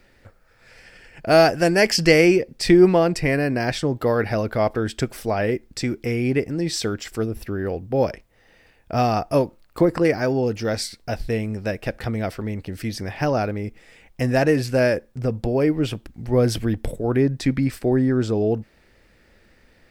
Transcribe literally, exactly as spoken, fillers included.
Uh, the next day, two Montana National Guard helicopters took flight to aid in the search for the three-year-old boy. Uh, oh, quickly, I will address a thing that kept coming up for me and confusing the hell out of me, and that is that the boy was was reported to be four years old.